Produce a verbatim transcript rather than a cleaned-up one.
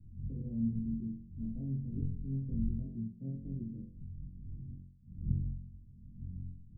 sobre la multitud, matant i ferint una quantitat incerta d'hoquets.